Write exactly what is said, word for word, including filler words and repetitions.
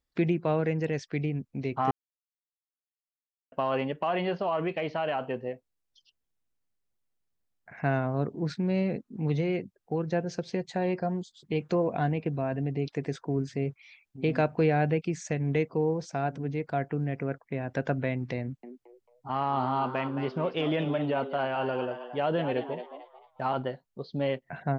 SPD power ranger SPD देखते। हाँ power ranger, power ranger से और भी कई सारे आते थे। हाँ, और उसमें मुझे और ज्यादा सबसे अच्छा एक हम एक तो आने के बाद में देखते थे स्कूल से। एक हम्म, आपको याद है कि संडे को सात बजे कार्टून नेटवर्क पे आता था बेन टेन। हाँ हाँ बैंड में जिसमें वो एलियन बन जाता है अलग अलग, याद है मेरे को, याद है उसमें। हाँ